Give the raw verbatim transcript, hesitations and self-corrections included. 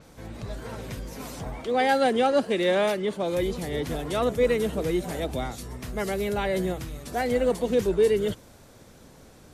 你关键是你要是黑的，你说个一千也行；你要是白的，你说个一千也管，慢慢给你拉也行。但你这个不黑不白的，你。